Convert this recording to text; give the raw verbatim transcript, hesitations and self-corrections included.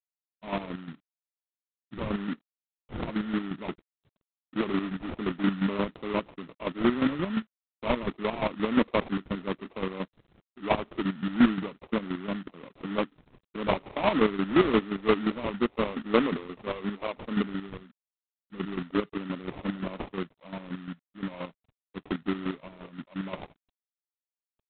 Um, dann haben like, ja, das ist going to be more productive of every one of them. So like, yeah, then the person becomes like the total, lots of use that plenty of young products. And that's what I found over the years is that you have different limiters. So you have somebody with maybe a grip limiter, someone else with, um, you know, that could do um, a much